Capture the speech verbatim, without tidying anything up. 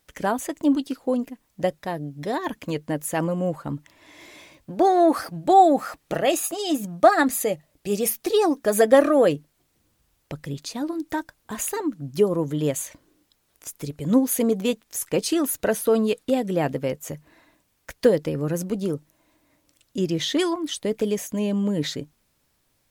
подкрался к нему тихонько, да как гаркнет над самым ухом. «Бух, бух! Проснись, бамсы! Перестрелка за горой!» Покричал он так, а сам дёру в лес. Встрепенулся медведь, вскочил спросонья и оглядывается. Кто это его разбудил? И решил он, что это лесные мыши.